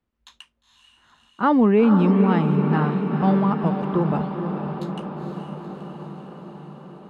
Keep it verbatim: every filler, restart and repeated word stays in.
A mụrụ enyi m nwaanyị na Ọktoba.